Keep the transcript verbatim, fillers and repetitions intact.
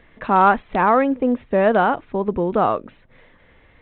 car, souring things further for the Bulldogs.